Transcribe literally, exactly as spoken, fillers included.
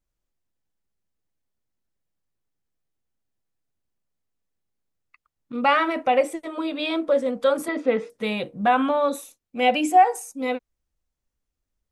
Va, me parece muy bien, pues entonces, este, vamos, ¿me avisas? ¿Me